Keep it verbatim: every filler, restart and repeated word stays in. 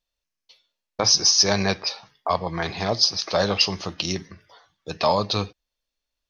Das ist sehr nett, aber mein Herz ist leider schon vergeben, bedauerte